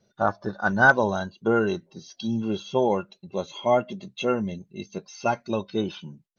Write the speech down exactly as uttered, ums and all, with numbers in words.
After an avalanche buried the ski resort, it was hard to determine its exact location.